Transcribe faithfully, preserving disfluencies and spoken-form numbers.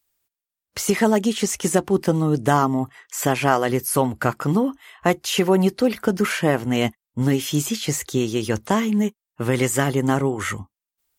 Психологически запутанную даму сажала лицом к окну, отчего не только душевные, но и физические ее тайны вылезали наружу.